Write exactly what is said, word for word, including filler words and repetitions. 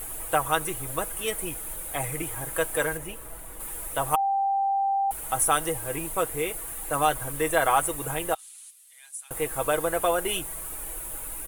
तव्हांजी हिम्मत कीअं थी अहिड़ी हरकत करण जी? तव्हां असांजे हरीफ़ खे तव्हां धंधे जा राज़ ॿुधाईंदा ऐं असांखे ख़बर बि न पवंदी।